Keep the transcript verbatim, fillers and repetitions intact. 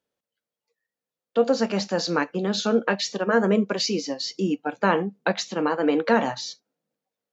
Totes aquestes màquines són extremadament precises i, per tant, extremadament cares.